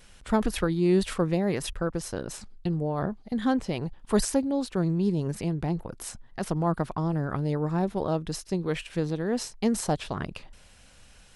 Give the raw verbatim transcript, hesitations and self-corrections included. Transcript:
Trumpets were used for various purposes, in war, in hunting, for signals during meetings and banquets, as a mark of honor on the arrival of distinguished visitors, and such like.